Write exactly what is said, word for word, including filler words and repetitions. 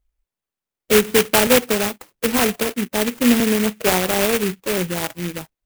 El total ópera es alto y parece más o menos cuadrado visto desde arriba.